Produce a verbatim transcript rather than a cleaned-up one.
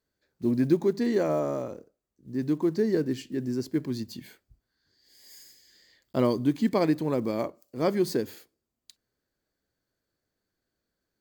Donc des deux côtés, il y a des deux côtés, il y a des, il y a des aspects positifs. Alors, de qui parlait-on là-bas? Rav Yosef.